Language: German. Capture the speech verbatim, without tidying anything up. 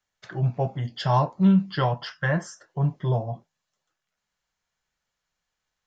Um Bobby Charlton, George Best und Law.